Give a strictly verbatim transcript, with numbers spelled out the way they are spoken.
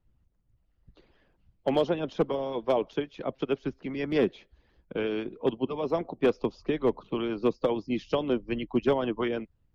O marzenia trzeba walczyć, a przede wszystkim je mieć. Odbudowa Zamku Piastowskiego, który został zniszczony w wyniku działań wojennych,